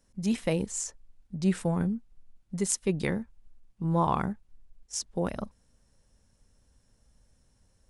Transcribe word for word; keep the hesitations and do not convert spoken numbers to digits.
deface, deform, disfigure, mar, spoil.